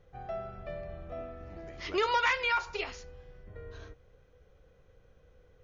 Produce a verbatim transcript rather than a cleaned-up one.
¡Ni un moment ni hòsties!